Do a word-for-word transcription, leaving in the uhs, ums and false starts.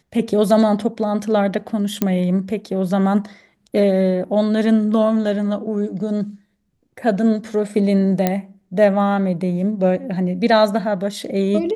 Peki o zaman toplantılarda konuşmayayım. Peki o zaman eee, onların normlarına uygun kadın profilinde devam edeyim. Böyle hani biraz daha başı eğik. Öyle